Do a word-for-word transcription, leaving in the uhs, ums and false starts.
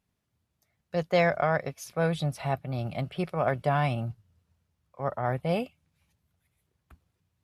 But there are explosions happening and people are dying. Or are they?